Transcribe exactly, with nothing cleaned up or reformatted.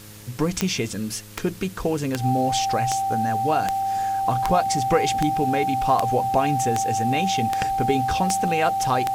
Britishisms could be causing us more stress than they're worth. Our quirks as British people may be part of what binds us as a nation, but being constantly uptight